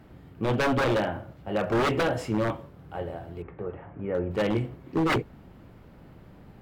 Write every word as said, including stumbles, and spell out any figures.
no tanto a la, a la poeta, sino a la lectora. Ida Vitale.